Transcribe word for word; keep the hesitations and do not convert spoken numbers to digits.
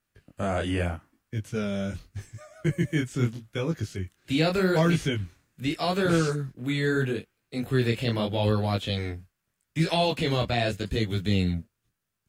Uh, yeah. It's a, it's a delicacy. The other... Artisan. The, the other weird inquiry that came up while we were watching... These all came up as the pig was being